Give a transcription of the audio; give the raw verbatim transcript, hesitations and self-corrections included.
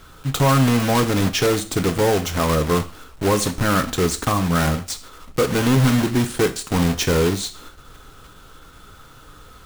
Tor knew more than he chose to divulge, however, was apparent to his comrades, but they knew him to be fixed when he chose,